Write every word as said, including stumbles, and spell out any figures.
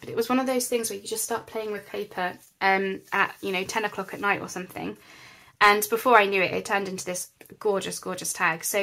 But it was one of those things where you just start playing with paper um, at, you know, ten o'clock at night or something. And before I knew it, it turned into this gorgeous, gorgeous tag. So